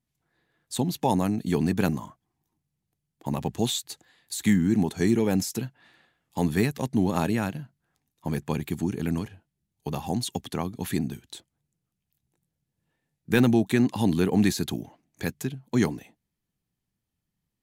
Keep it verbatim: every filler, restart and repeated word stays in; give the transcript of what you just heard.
Som spaneren Johnny Brenna. Han er på post, skuer mot høyre og venstre. Han vet at noe er i gjære. Han vet bare ikke hvor eller når, og det er hans oppdrag å finne det ut. Denne boken handler om disse to, Petter og Johnny.